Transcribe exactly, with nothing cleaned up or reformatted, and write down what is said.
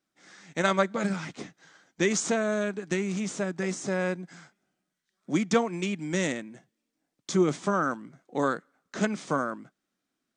And I'm like, but like, they said, they, he said, they said, we don't need men to affirm or confirm